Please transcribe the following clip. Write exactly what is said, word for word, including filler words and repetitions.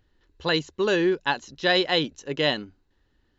Place blue at J eight again.